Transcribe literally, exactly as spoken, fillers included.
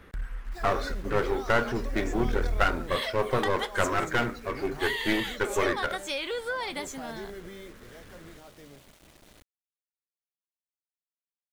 Els resultats obtinguts estan per sota dels que marquen els objectius de qualitat.